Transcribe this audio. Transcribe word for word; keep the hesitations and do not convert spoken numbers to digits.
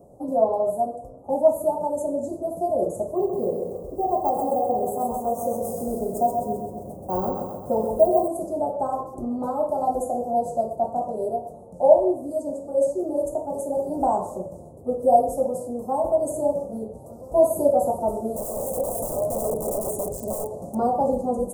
Curiosa, com você aparecendo de preferência. Por quê? Porque a Tatazinha vai começar a mostrar os seus rostinhos, gente, aqui, tá? Então, fez a receitinha da Tá, marca lá no Instagram com a hashtag Tata Pereira, ou envia, gente, por este e-mail que está aparecendo aqui embaixo. Porque aí o seu rostinho vai aparecer aqui. Você com a sua família, marca a gente nas redes